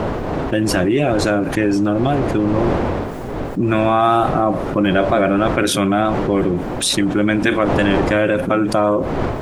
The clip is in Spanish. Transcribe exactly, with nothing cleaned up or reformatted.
Pensaría, o sea, que es normal que uno no va a poner a pagar a una persona por simplemente por tener que haber faltado